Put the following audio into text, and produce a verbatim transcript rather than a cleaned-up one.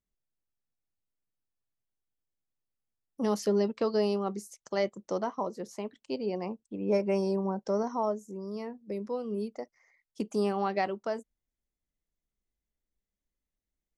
Nossa, eu lembro que eu ganhei uma bicicleta toda rosa. Eu sempre queria, né? Queria, ganhei uma toda rosinha, bem bonita, que tinha uma garupa.